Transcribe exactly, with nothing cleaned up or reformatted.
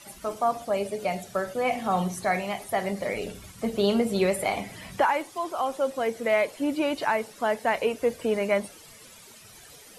Football plays against Berkeley at home starting at seven thirty. The theme is U S A. The Ice Bulls also play today at T G H Iceplex at eight fifteen against